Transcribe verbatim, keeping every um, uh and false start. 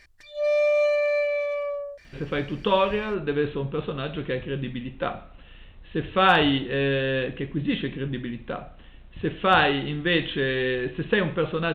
Se fai tutorial deve essere un personaggio che ha credibilità, se fai eh, che acquisisce credibilità. Se fai invece, se sei un personaggio